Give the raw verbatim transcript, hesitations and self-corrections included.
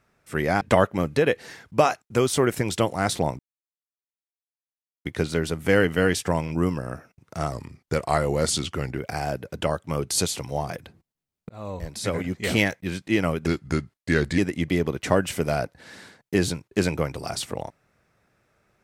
free app. Dark mode did it. But those sort of things don't last long because there's a very, very strong rumor um, that iOS is going to add a dark mode system-wide. Oh, and so you yeah. can't, you know, the, the, the idea that you'd be able to charge for that isn't isn't going to last for long.